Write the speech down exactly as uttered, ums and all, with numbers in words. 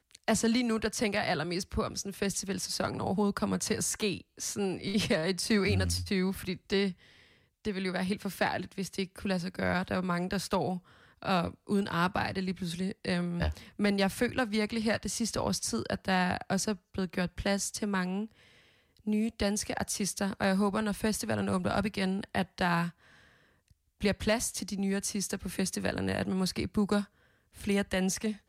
Altså lige nu, der tænker jeg allermest på, om sådan festivalsæsonen overhovedet kommer til at ske sådan i, her i tyve enogtyve, mm. fordi det, det ville jo være helt forfærdeligt, hvis det ikke kunne lade sig gøre. Der er jo mange, der står og uden arbejde lige pludselig. Øhm, ja. Men jeg føler virkelig her det sidste års tid, at der også er blevet gjort plads til mange nye danske artister, og jeg håber, når festivalerne åbner op igen, at der bliver plads til de nye artister på festivalerne, at man måske booker flere danske